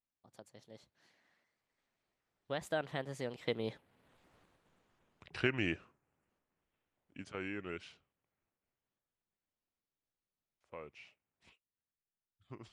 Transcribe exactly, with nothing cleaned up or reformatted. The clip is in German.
Oh, tatsächlich. Western, Fantasy und Krimi. Krimi. Italienisch. Falsch.